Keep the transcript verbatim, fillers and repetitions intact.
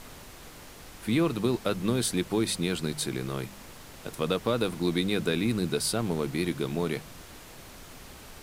Фьорд был одной слепой снежной целиной, от водопада в глубине долины до самого берега моря.